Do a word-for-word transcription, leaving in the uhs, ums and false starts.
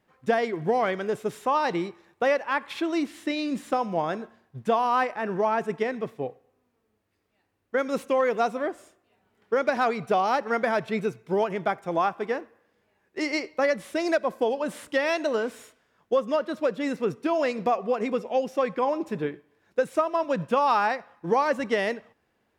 day Rome and the society, they had actually seen someone die and rise again before. Remember the story of Lazarus? Remember how he died? Remember how Jesus brought him back to life again? It, it, they had seen it before. What was scandalous was not just what Jesus was doing, but what he was also going to do. That someone would die, rise again.